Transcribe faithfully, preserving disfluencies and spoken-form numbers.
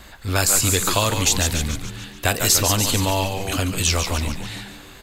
و سی به کار میشنویم در اصفهانی که ما میخوایم اجرا کنیم.